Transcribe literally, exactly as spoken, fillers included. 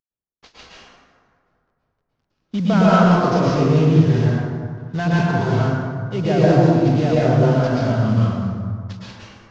ibe ahụ kọsịrị n'ihi ha n'akụkụ ha ị ga-ahụ ndị abụọ na